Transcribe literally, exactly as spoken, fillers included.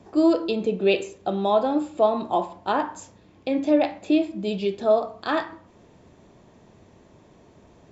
School integrates a modern form of art, interactive digital art,